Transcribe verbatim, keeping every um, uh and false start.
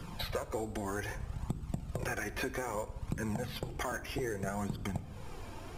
stucco board that I took out, and this part here now has been